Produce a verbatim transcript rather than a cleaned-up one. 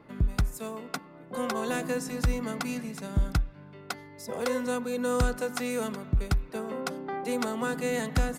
So kumbola kasisi mangbilizana Sorenza bwino watatiwa mapeto Dima mwake yankasi